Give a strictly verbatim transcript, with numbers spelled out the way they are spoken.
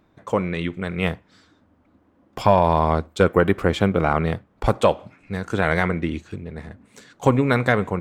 คนในยุคนั้นเนี่ยพอเจอ Great Depression ไปแล้วเนี่ยพอจบเนี่ยคือสถานการณ์มันดีขึ้นเนี่ยนะฮะคนยุคนั้นกลายเป็นคน